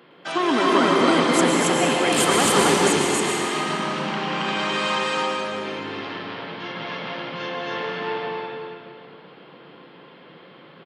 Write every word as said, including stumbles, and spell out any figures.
Clamor for a glimpse of his favorite celebrities.